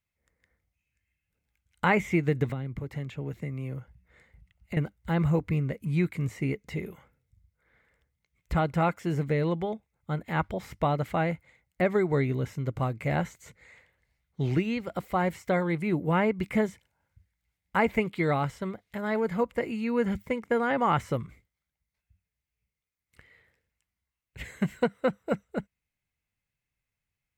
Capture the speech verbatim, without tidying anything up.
I see the divine potential within you, and I'm hoping that you can see it too. Todd Talks is available on Apple, Spotify, everywhere you listen to podcasts. Leave a five-star review. Why? Because I think you're awesome, and I would hope that you would think that I'm awesome.